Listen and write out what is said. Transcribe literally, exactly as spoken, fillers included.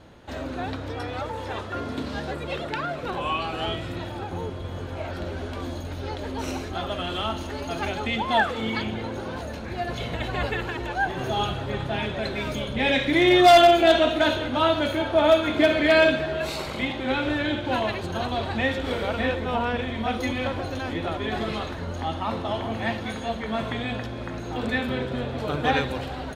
Vänta med henne. Jag ska titta i... Gärna kriva under att pressa man med upp på höger kommer igen. Lite höger ut på. Han var knäppur. Knäppur här i marken nu. Att han tar från äckligt upp i marken nu. Och nämmer ut.